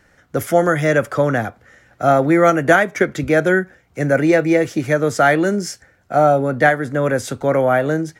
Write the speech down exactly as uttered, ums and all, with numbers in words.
the former head of CONAP. Uh, we were on a dive trip together in the Ria Vieja Gijedos Islands. Uh, well, divers know it as Socorro Islands.